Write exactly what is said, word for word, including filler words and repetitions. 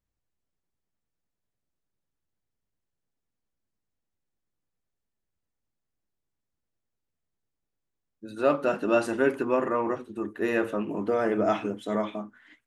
بالظبط، هتبقى سافرت بره ورحت تركيا، فالموضوع هيبقى احلى بصراحة.